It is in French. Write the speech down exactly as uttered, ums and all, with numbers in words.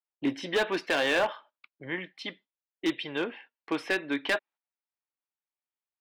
Les tibias postérieurs, multi-épineux, possèdent de quatre